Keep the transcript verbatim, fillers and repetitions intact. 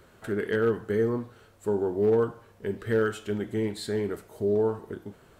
after the error of Balaam for reward, and perished in the gainsaying of Kor.